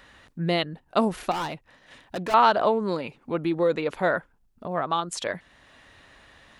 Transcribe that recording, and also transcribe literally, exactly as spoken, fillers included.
Men, oh fie! A god only would be worthy of her, or a monster.